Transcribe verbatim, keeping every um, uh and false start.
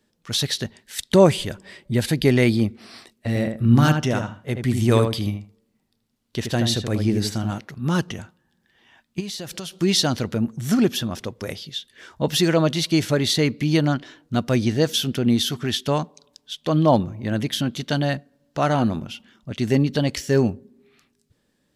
Προσέξτε, φτώχεια. Γι' αυτό και λέγει ε, μάταια επιδιώκει και φτάνει σε παγίδες θανάτου. Μάταια. Είσαι αυτός που είσαι, άνθρωπε μου. Δούλεψε με αυτό που έχεις. Όπως οι γραμματείς και οι Φαρισαίοι πήγαιναν να παγιδεύσουν τον Ιησού Χριστό στον νόμο για να δείξουν ότι ήταν παράνομος, ότι δεν ήταν εκ Θεού.